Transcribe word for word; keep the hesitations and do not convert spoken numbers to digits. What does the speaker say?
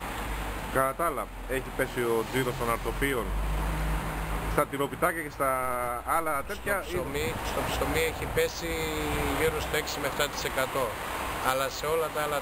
Κατά τα άλλα, έχει πέσει ο τζίρος των αρτοπίων στα τυροπιτάκια και στα άλλα τέτοια. Στο ψωμί, στο ψωμί έχει πέσει γύρω στο έξι με επτά τοις εκατό. Αλλά σε όλα τα άλλα